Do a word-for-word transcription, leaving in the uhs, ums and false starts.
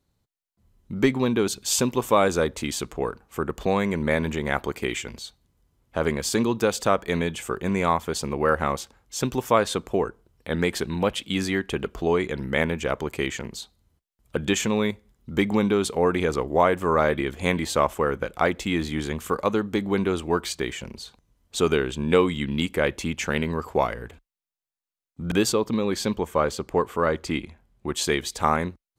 Big Windows simplifies I T support for deploying and managing applications. Having a single desktop image for in the office and the warehouse simplifies support and makes it much easier to deploy and manage applications. Additionally, Big Windows already has a wide variety of handy software that I T is using for other Big Windows workstations, so there is no unique I T training required. This ultimately simplifies support for I T, which saves time,